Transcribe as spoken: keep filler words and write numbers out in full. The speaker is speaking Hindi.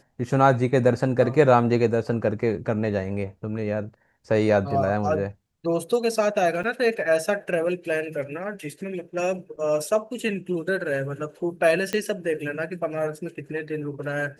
विश्वनाथ जी के दर्शन करके हाँ। राम जी के दर्शन करके करने जाएंगे। तुमने याद, सही याद हाँ दिलाया और मुझे। दोस्तों के साथ आएगा ना तो एक ऐसा ट्रेवल प्लान करना जिसमें मतलब अ, सब कुछ इंक्लूडेड रहे, मतलब खूब पहले से ही सब देख लेना कि बनारस में कितने दिन रुकना है,